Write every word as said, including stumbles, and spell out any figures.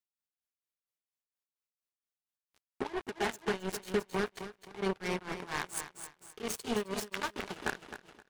One of the best ways to work an engraving glass is to use copy paper.